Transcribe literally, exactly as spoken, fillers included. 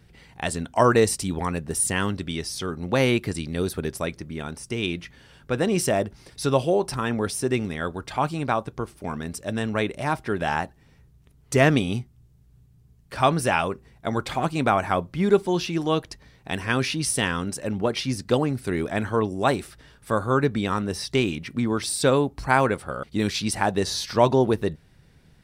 As an artist, he wanted the sound to be a certain way because he knows what it's like to be on stage. But then he said, so the whole time we're sitting there, we're talking about the performance, and then right after that, Demi comes out, and we're talking about how beautiful she looked and how she sounds and what she's going through and her life for her to be on the stage. We were so proud of her. You know, she's had this struggle with a